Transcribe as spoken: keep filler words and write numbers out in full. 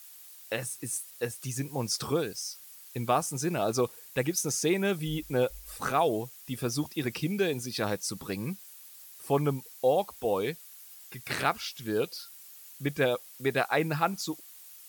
es ist, es, die sind monströs. Im wahrsten Sinne. Also, da gibt es eine Szene, wie eine Frau, die versucht, ihre Kinder in Sicherheit zu bringen, von einem Ork-Boy gekrapscht wird, mit der, mit der einen Hand so